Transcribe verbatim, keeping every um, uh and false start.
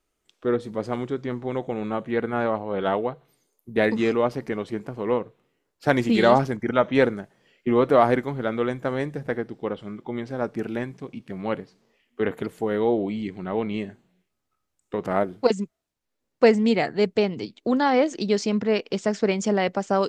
Pero si pasa mucho tiempo uno con una pierna debajo del agua, ya el Uf, hielo hace que no sientas dolor. O sea, ni siquiera vas a sí, sentir la pierna. Y luego te vas a ir congelando lentamente hasta que tu corazón comienza a latir lento y te mueres. Pero es que el fuego, uy, es una agonía. Total. pues Pues mira, depende. Una vez, y yo siempre esta experiencia la he pasado